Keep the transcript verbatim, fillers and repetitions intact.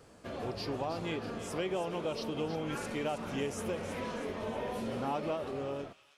Očuvanje svega onoga što Domovinski rat jeste, nagla,